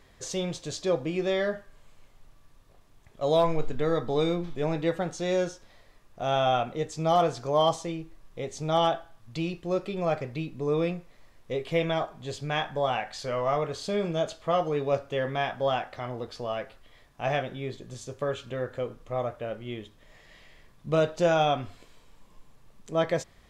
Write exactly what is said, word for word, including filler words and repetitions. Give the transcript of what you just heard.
seems to still be there, along with the DuraBlue. The only difference is um, it's not as glossy. It's not deep looking like a deep bluing. It came out just matte black, so I would assume that's probably what their matte black kind of looks like. I haven't used it. This is the first Duracoat product I've used. But um, like I said,